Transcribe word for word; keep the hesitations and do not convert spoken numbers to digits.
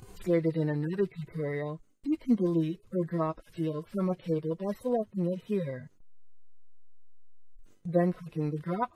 Stated in another tutorial, you can delete or drop a field from a table by selecting it here. Then clicking the drop